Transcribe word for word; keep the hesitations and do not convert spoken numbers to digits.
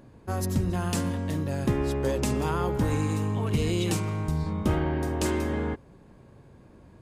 Tonight and I spread my wings.